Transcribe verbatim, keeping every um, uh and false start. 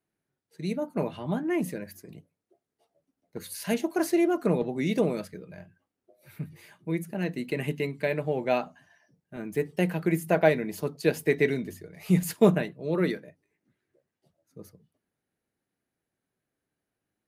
スリーバックの方がはまんないんですよね、普通に。最初からスリーバックの方が僕いいと思いますけどね。追いつかないといけない展開の方が、うん、絶対確率高いのにそっちは捨ててるんですよね。いや、そうなんよ。おもろいよね。そうそう。